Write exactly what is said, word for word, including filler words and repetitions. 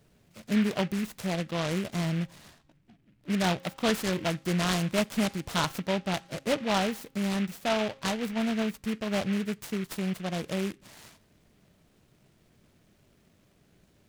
in the obese category, and you know, of course, they're like denying that can't be possible, but it was, and so I was one of those people that needed to change what I ate.